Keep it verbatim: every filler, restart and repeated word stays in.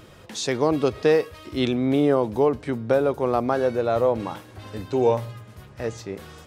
Secondo te il mio gol più bello con la maglia della Roma? Il tuo? Eh sì.